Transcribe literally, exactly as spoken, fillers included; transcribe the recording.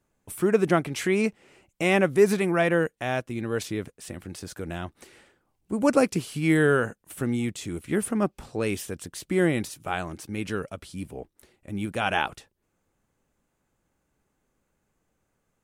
Fruit of the Drunken Tree, and a visiting writer at the University of San Francisco now. We would like to hear from you, too. If you're from a place that's experienced violence, major upheaval, and you got out,